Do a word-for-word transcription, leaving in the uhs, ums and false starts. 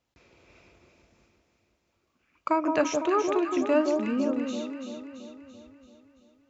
когда что то у тебя сбилось